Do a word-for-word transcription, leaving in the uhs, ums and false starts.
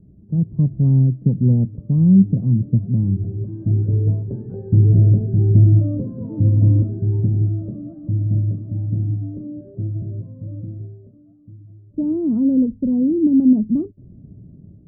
ถ้าพอปลาจบหลอกคว้ายจะเอามาจากบ้านจ้าเอาเลยลูกไตรนึงมันเนี่ยนัด